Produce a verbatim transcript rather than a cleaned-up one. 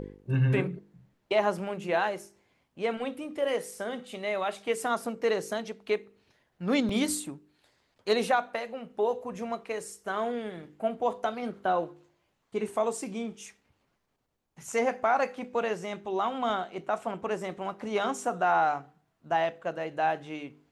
uhum. guerras mundiais. E é muito interessante, né? Eu acho que esse é um assunto interessante porque no início ele já pega um pouco de uma questão comportamental, que ele fala o seguinte: você repara que, por exemplo, lá uma... Ele está falando, por exemplo, uma criança da, da época da idade